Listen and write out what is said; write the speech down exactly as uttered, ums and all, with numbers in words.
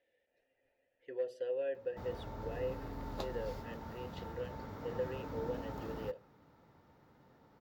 He was survived by his wife Heather and three children, Hilary, Owen and Julia.